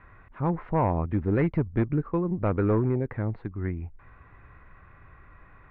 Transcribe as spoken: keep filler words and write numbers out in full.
How far do the later biblical and Babylonian accounts agree?